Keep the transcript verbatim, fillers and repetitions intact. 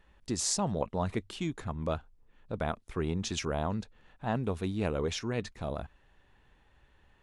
It is somewhat like a cucumber, about three inches round and of a yellowish red colour.